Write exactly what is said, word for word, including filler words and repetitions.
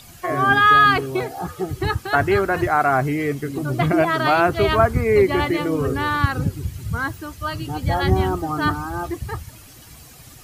mulai. Tadi udah diarahin ke kuburan, masuk ke lagi ke jalan ke yang benar. Masuk lagi ke jalan yang susah.